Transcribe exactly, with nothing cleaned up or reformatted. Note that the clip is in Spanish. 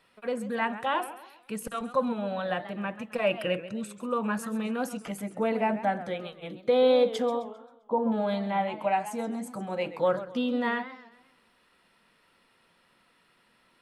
Flores blancas, que son como la temática de crepúsculo más o menos y que se cuelgan tanto en el techo como en las decoraciones como de cortina.